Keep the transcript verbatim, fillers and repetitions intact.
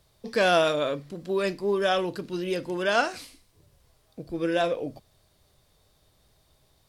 que puguem cobrar el que podria cobrar, ho cobrarà... Ho...